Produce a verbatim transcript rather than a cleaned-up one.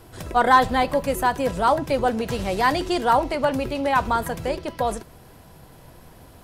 और राजनयिकों के साथ ही राउंड टेबल मीटिंग है, यानी कि राउंड टेबल मीटिंग में आप मान सकते हैं कि पॉजिटिव